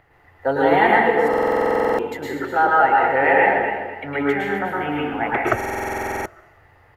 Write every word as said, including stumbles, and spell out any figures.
The land is to Slavike in return for naming rights.